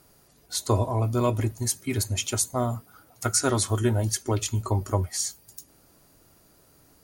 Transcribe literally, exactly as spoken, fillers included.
Z toho ale byla Britney Spears nešťastná a tak se rozhodli najít společný kompromis.